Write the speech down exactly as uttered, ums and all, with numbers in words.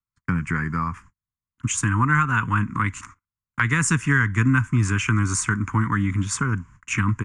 kind of dragged off. Interesting. I wonder how that went. Like, I guess if you're a good enough musician, there's a certain point where you can just sort of jump